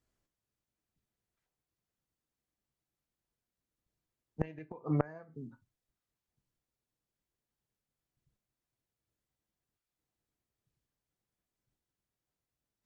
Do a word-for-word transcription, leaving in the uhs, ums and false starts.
नहीं देखो मैं